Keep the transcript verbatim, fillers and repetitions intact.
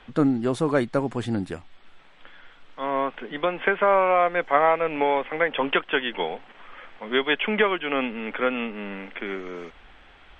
어떤 요소가 있다고 보시는지요? 어, 이번 세 사람의 방안은 뭐 상당히 전격적이고 외부에 충격을 주는 그런 그